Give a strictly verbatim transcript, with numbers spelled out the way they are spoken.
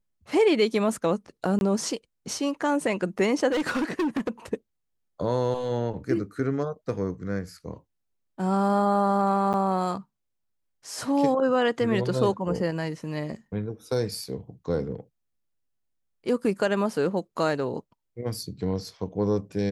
フェリーで行きますか？あの、し、新幹線か電車で行こうかなって。ああ、けど車あった方が良くないですか？ああ、結構そう言われてみる車とそうかもしないとれないですね。めんどくさいっすよ、北海道。よく行かれます北海道？行きます、行きます。函